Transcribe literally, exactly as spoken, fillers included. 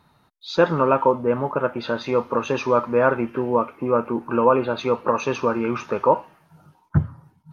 Zer nolako demokratizazio prozesuak behar ditugu aktibatu globalizazio prozesuari eusteko?